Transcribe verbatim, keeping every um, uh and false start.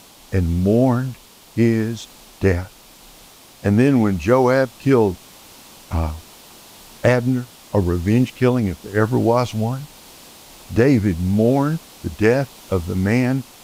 and mourned his death. And then when Joab killed uh, Abner, a revenge killing if there ever was one, David mourned the death of the man